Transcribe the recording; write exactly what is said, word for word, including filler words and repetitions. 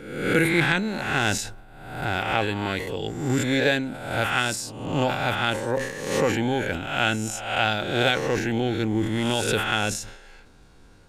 as Alan Michael, would we then have had, not have had Rhodri Morgan? And uh, without Rhodri Morgan, would we not have had